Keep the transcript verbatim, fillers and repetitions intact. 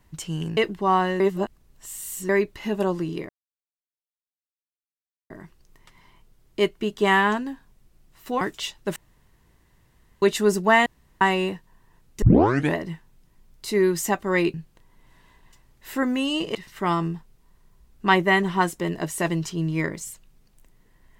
It was a very pivotal year. It began March the which was when I decided to separate. For me, from my then husband of seventeen years.